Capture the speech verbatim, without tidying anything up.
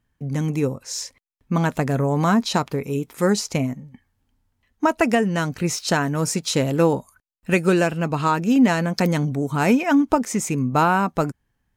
ng Diyos. Mga taga-Roma chapter eight verse ten. Matagal nang Kristiyano si Chelo. Regular na bahagi na ng kanyang buhay ang pagsisimba, pag